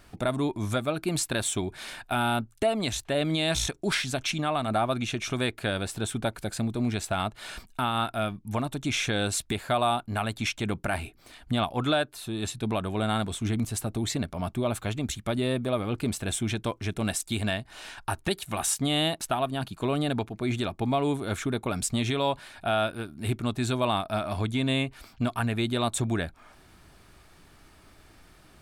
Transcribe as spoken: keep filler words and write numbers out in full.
opravdu ve velkém stresu a téměř, téměř už začínala nadávat, když je člověk ve stresu, tak, tak se mu to může stát a ona totiž spěchala na letiště do Prahy. Měla odlet, jestli to byla dovolená nebo služební cesta, to už si nepamatuju, ale v každém případě byla ve velkém stresu, že to, že to nestihne a teď vlastně stála v nějaký koloně nebo popojížděla pomalu, všude kolem sněžilo, hypnotizovala hodiny, no a nevěděla, co bude.